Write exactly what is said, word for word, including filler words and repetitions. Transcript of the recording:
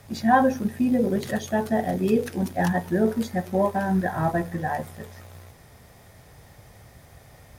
Ich habe schon viele Berichterstatter erlebt, und er hat wirklich hervorragende Arbeit geleistet.